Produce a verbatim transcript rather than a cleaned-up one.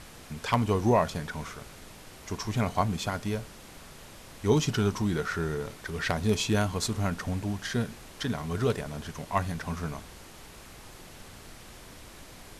他们叫入二线城市，就出现了环比下跌。尤其值得注意的是，这个陕西的西安和四川成都这这两个热点的这种二线城市呢，